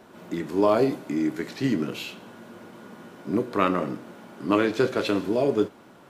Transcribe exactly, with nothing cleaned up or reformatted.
i vllai i viktimës nuk pranon. Në realitet ka qenë vllau dhe